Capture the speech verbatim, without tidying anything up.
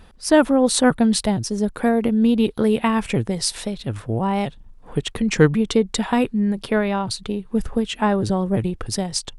Several circumstances occurred immediately after this fit of Wyatt, which contributed to heighten the curiosity with which I was already possessed.